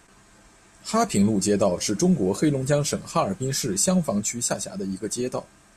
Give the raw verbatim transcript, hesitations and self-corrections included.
哈平路街道是中国黑龙江省哈尔滨市香坊区下辖的一个街道。